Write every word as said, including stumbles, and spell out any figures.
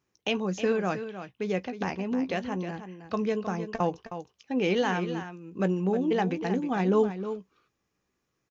Em hồi xưa rồi, bây giờ các bạn em muốn trở thành à, công dân toàn cầu. Có nghĩa là mình muốn đi làm việc tại nước ngoài luôn.